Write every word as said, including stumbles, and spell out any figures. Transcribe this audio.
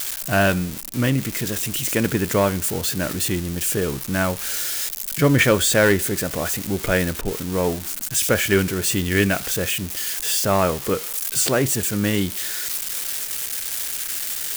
um, mainly because I think he's going to be the driving force in that Brazilian midfield. Now, Jean-Michel Seri, for example, I think will play an important role, especially under Rossinha in that possession style. But Slater, for me,